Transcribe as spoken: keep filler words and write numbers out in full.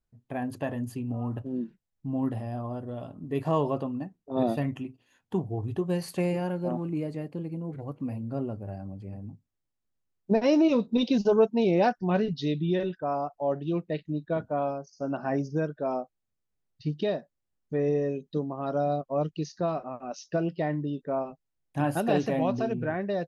Transparency mode हम्म। Mode है, और अ, देखा होगा तुमने हाँ रिसेंटली। तो वो भी तो बेस्ट है यार अगर हाँ। वो लिया जाए तो, लेकिन वो बहुत महंगा लग रहा है मुझे, है ना। नहीं नहीं, उतने की जरूरत नहीं है यार। तुम्हारी जे बी एल का, ऑडियो टेक्निका का, सनहाइजर का, ठीक है, फिर तुम्हारा और किसका, स्कल कैंडी का, हाँ है ना, स्कल ऐसे बहुत कैंडी। सारे ब्रांड है।